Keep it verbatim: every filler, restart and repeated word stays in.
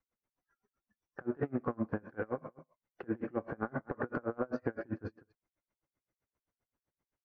Cal tenir en compte, però, que el diclofenac pot retardar la cicatrització.